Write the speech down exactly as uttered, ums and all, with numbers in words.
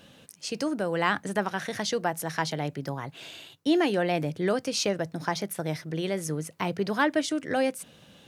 שיתוף פעולה זה הדבר הכי חשוב בהצלחה של האפידורל. אם היולדת לא תשב בתנוחה שצריך בלי לזוז, האפידורל פשוט לא יצא.